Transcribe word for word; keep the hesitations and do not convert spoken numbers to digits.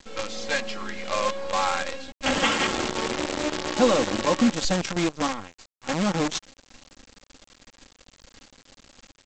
The Century of Lies. Hello, and welcome to Century of Lies. I'm your host,